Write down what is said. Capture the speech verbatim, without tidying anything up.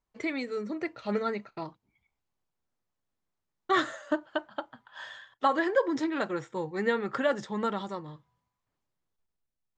아이템이든 선택 가능하니까. 나도 핸드폰 챙길라 그랬어. 왜냐면 그래야지 전화를 하잖아.